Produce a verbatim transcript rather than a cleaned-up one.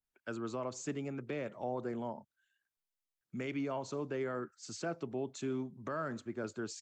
as a result of sitting in the bed all day long. Maybe also they are susceptible to burns because their